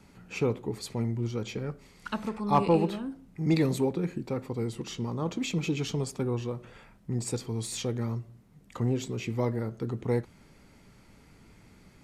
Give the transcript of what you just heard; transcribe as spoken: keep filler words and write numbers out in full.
środków w swoim budżecie. A proponuje A powód ile? Milion złotych i ta kwota jest utrzymana. Oczywiście my się cieszymy z tego, że ministerstwo dostrzega konieczność i wagę tego projektu.